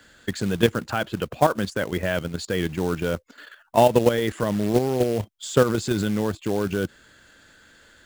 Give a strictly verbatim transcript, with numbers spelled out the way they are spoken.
and the different types of departments that we have in the state of Georgia, all the way from rural services in North Georgia